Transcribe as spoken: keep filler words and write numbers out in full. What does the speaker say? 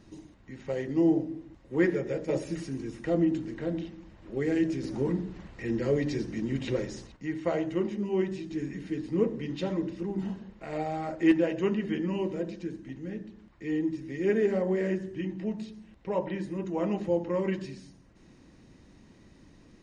If I know whether that assistance is coming to the country, where it is gone, and how it has been utilized. If I don't know it, it is, if it's not been channeled through, uh, and I don't even know that it has been made, and the area where it's being put probably is not one of our priorities,